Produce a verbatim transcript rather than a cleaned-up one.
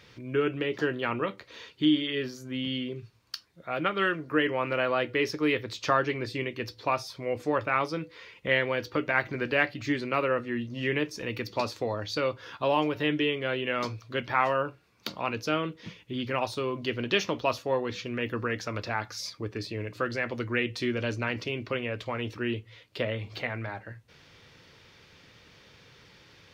Nudemaker and Yanruk. He is the another grade one that I like. Basically, if it's charging, this unit gets plus well, four thousand, and when it's put back into the deck, you choose another of your units, and it gets plus four. So, along with him being a, you know, good power on its own, you can also give an additional plus four, which can make or break some attacks with this unit. For example, the grade two that has nineteen, putting it at twenty-three K can matter.